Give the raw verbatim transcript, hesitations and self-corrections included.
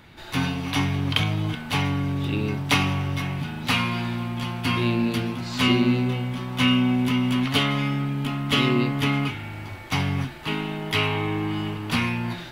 G, B, C,